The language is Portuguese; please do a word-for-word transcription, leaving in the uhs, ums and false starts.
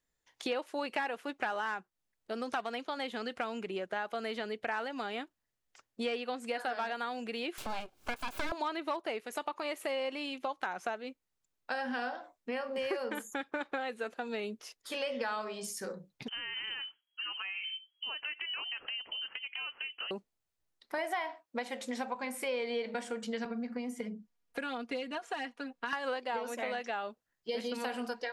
Que eu fui, cara, eu fui pra lá, eu não tava nem planejando ir pra Hungria, eu tava planejando ir pra Alemanha. E aí consegui essa uhum. vaga na Hungria e foi. Pra passar um ano e voltei. Foi só pra conhecer ele e voltar, sabe? Aham, uhum. Meu Deus. Exatamente. Que legal isso. Pois é, baixou o Tinder só pra conhecer ele, ele baixou o Tinder só pra me conhecer. Pronto, e aí deu certo. Ah, legal, deu muito certo. Legal. E a gente tá junto até